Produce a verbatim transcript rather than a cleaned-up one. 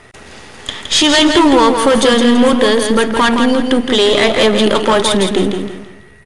She went to work for General Motors but continued to play at every opportunity.